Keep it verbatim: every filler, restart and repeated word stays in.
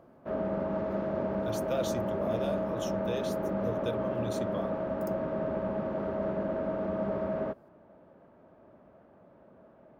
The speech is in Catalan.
Està situada al sud-est del terme municipal.